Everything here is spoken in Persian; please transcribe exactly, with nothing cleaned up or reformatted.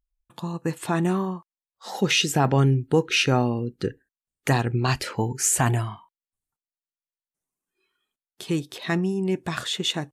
قاب فنا خوش زبان بگشاد در مدح و ثنا. کی کمین بخششت